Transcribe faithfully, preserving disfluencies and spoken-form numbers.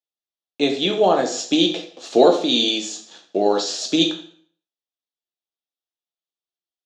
If you want to speak for fees or speak